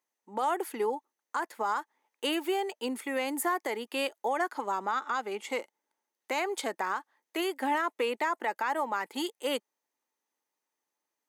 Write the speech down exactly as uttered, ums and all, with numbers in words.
Bird flu અથવા avian influenza તરીકે ઓળખવામાં આવે છે. તેમ છતાં તે ઘણા પેટા પ્રકારોમાંથી એક